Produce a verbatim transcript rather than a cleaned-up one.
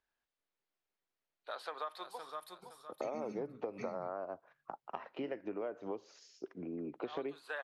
انت اصلا بتعرف تطبخ؟ بتعرف تطبخ؟ اه جدا ده. احكي لك دلوقتي، بص عملته الكشري. ازاي؟